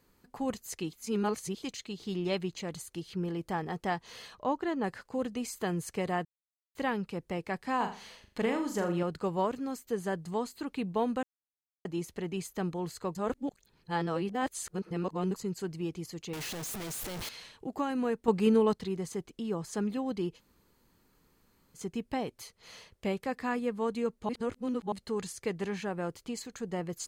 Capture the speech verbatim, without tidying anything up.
kurdskih, cimalsihičkih i ljevičarskih militanata. Ogranak Kurdistanske rad stranke P K K preuzeo je odgovornost za dvostruki bombardovanje ispred Istanbulskog u dvije tisuće šesnaeste. u kojemu je poginulo trideset osam ljudi. P K K je vodio poborbu turske države od tisuću devetsto